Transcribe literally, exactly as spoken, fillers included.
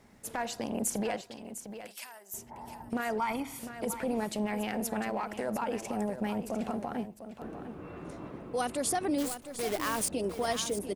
Especially needs to be educated needs to be because my life is pretty much in their hands when I walk through a body scanner with my insulin pump on. Well, after seven News started asking questions, the